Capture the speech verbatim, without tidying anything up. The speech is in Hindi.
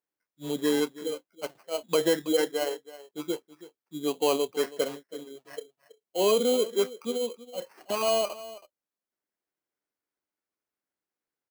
मुझे एक अच्छा बजट दिया जाए, ठीक है, चीजों को अलोकेट करने के लिए, और एक अच्छा